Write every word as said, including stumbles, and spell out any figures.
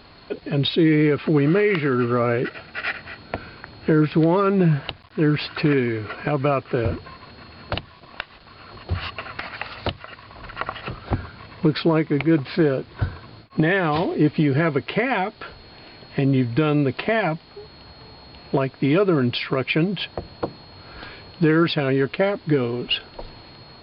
and see if we measured right. There's one, there's two. How about that? Looks like a good fit. Now, if you have a cap, and you've done the cap like the other instructions, there's how your cap goes.